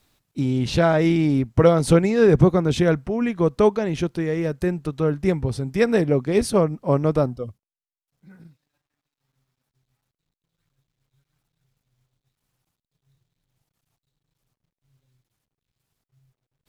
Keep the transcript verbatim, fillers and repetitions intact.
Y ya ahí prueban sonido y después cuando llega el público tocan y yo estoy ahí atento todo el tiempo. ¿Se entiende lo que es o, o no tanto?